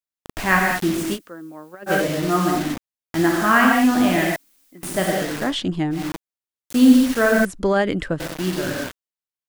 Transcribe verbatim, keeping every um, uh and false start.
The path became steeper and more rugged in a moment, and the high hill air, instead of refreshing him, seemed to throw his blood into a fever.